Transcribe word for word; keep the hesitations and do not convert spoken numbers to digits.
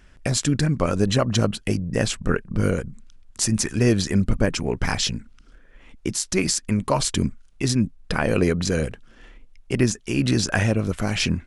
As to temper, the Jubjub's a desperate bird, since it lives in perpetual passion. Its taste in costume is entirely absurd. It is ages ahead of the fashion.